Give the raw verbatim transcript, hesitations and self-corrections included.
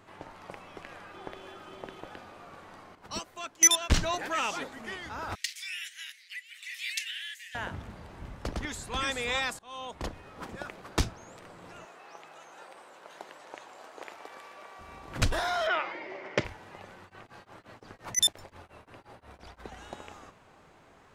I'll fuck you up, no problem. Ah. You slimy asshole.